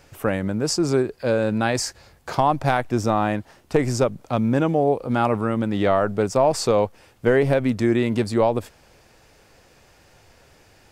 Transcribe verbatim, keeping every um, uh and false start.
frame. And this is a, a nice compact design, takes up a minimal amount of room in the yard, but it's also very heavy duty and gives you all the